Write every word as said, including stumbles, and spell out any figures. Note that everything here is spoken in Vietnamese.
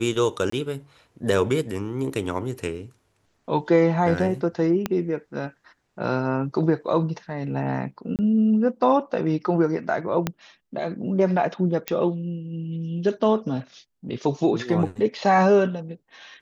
video clip ấy đều biết đến những cái nhóm như thế. Ok, hay đấy. Đấy. Tôi thấy cái việc ờ, ờ, công việc của ông như thế này là cũng rất tốt, tại vì công việc hiện tại của ông đã cũng đem lại thu nhập cho ông rất tốt mà, để phục vụ cho Đúng cái rồi. mục đích xa hơn là việc